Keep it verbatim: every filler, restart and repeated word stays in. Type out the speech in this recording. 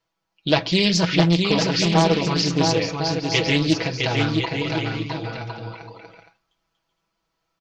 La chiesa finì con stare quasi deserta ed egli cantava ancora.